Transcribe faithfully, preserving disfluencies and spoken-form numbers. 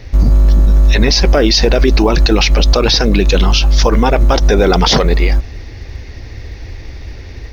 En ese país era habitual que los pastores anglicanos formaran parte de la masonería.